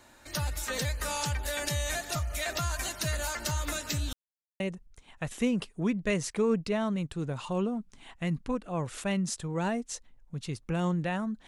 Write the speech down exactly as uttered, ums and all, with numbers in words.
I think we'd best go down into the hollow and put our fence to rights, which is blown down,